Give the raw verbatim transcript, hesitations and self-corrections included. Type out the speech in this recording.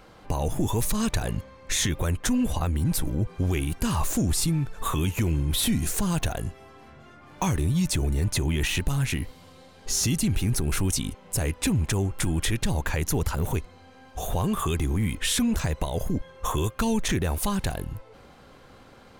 保护和发展事关中华民族伟大复兴和永续发展。二零一九年九月十八日，习近平总书记在郑州主持召开座谈会，黄河流域生态保护和高质量发展。